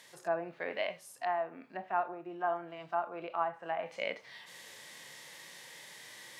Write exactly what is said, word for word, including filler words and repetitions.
was going through this. Um, they felt really lonely and felt really isolated.